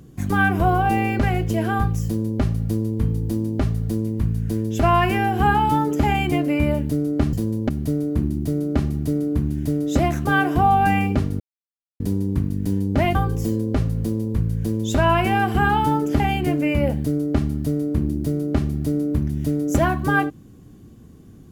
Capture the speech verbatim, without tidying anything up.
Maar hoi met je hand. Zwaai je hand heen en weer. Zeg maar hoi met je hand. Zwaai je hand heen en weer. Zeg maar